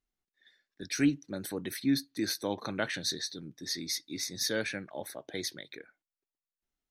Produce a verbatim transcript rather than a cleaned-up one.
The treatment for diffuse distal conduction system disease is insertion of a pacemaker.